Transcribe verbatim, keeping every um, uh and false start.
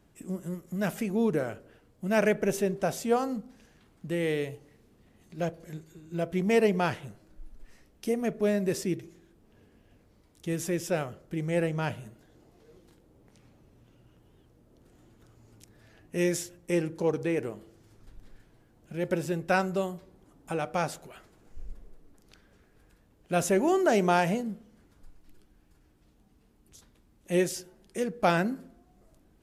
una figura, una representación de la, la primera imagen. ¿Qué me pueden decir? ¿Qué es esa primera imagen? Es el Cordero, representando a la Pascua. La segunda imagen es el pan